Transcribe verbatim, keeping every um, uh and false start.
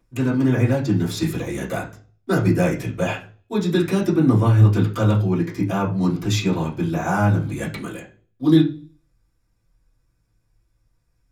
قلم من العلاج النفسي في العيادات. مع بداية البحث وجد الكاتب أن ظاهرة القلق والاكتئاب منتشرة بالعالم بأكمله.